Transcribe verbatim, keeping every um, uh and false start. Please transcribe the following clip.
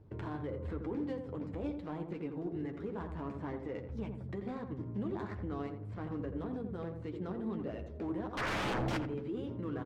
Paare für bundes- und weltweite gehobene Privathaushalte. Jetzt bewerben null acht neun zwei neun neun neun neunhundert oder auf w w w punkt null